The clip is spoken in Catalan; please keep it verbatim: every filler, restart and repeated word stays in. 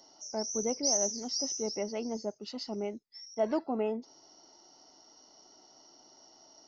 per poder crear les nostres pròpies eines de processament de documents